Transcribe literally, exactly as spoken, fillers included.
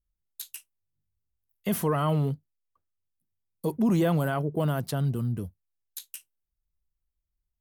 Ịfụrụ anwụ. Okpuru ya nwere akwụkwọ na-acha ndụ ndụ.